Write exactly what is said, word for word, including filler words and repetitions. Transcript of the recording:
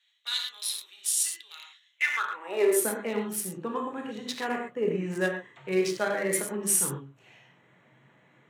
Para o nosso ouvinte situar, é uma doença, é um sintoma? Como é que a gente caracteriza esta, essa condição?